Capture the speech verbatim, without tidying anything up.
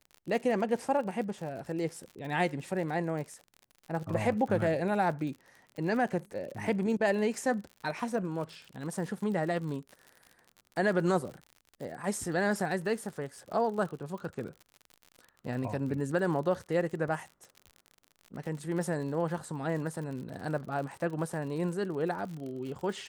لكن لما اجي اتفرج ما بحبش اخليه يكسب، يعني عادي مش فارق معايا ان هو يكسب. انا كنت اه بحبه ك... تمام. انا العب بيه. انما كنت مم. احب مين بقى اللي يكسب على حسب الماتش، يعني مثلا اشوف مين اللي هيلاعب مين. انا بالنظر عايز انا مثلا عايز ده يكسب فيكسب. اه والله كنت بفكر كده، يعني اه كان بالنسبه لي الموضوع اختياري كده بحت. ما كانش فيه مثلا ان هو شخص معين مثلا انا ببقى محتاجه مثلا ينزل ويلعب ويخش